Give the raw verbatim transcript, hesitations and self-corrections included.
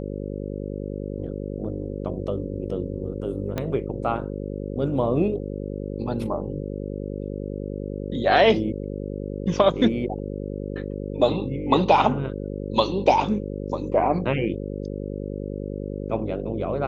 Mình toàn từ từ từ Hán Việt không ta? Minh Mẫn. Minh Mẫn. Gì vậy? Thì, Mẫn. Thì, Mẫn thì, Mẫn cảm. Mẫn cảm. Mẫn cảm. Hay. Công nhận ông giỏi ta.